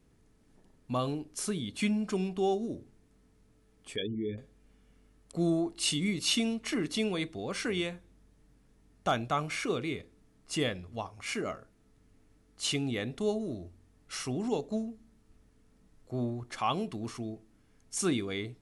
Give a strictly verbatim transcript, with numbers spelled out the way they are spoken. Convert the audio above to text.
蒙赐以军中多物。权曰：孤岂欲卿至今为博士耶？但当涉猎，见往事耳。卿言多物，孰若孤？孤常读书，自以为